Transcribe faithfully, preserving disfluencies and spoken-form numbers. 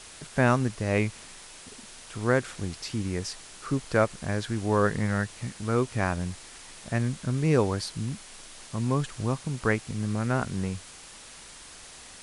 I found the day dreadfully tedious, cooped up as we were in our ca low cabin, and a meal was m a most welcome break in the monotony.